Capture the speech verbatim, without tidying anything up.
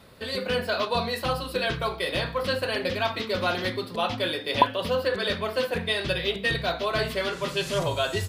चलिए फ्रेंड्स, अब हम इस आसूस लैपटॉप के रैम, प्रोसेसर एंड ग्राफिक के बारे में कुछ बात कर लेते हैं। तो सबसे पहले प्रोसेसर के अंदर इंटेल का कोर आई सेवन प्रोसेसर होगा, जिस